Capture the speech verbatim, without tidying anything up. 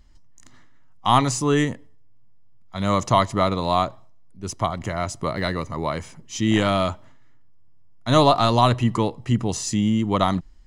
Honestly, I know I've talked about it a lot this podcast, but I gotta go with my wife. She, uh, I know a lot, a lot of people people see what I'm